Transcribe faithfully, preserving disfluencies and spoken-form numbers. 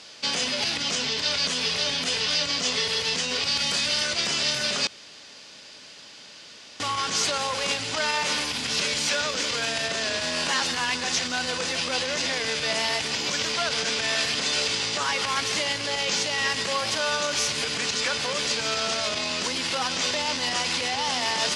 With your brother in her bed, with your brother in bed. Five arms, ten legs, and four toes. The bitch got four toes. When you fuck the family, I guess.